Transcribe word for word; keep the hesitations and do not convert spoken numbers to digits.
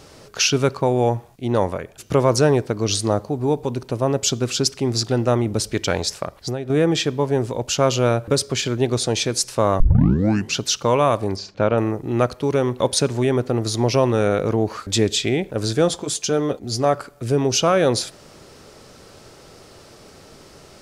krzywe koło Innowej. Wprowadzenie tegoż znaku było podyktowane przede wszystkim względami bezpieczeństwa. Znajdujemy się bowiem w obszarze bezpośredniego sąsiedztwa przedszkola, a więc teren, na którym obserwujemy ten wzmożony ruch dzieci, w związku z czym znak wymuszając